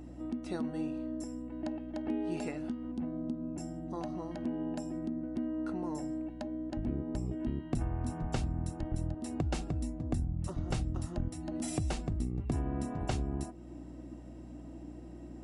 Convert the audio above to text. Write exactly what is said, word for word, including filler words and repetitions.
Tell me, yeah, uh-huh, come on, uh-huh, uh-huh.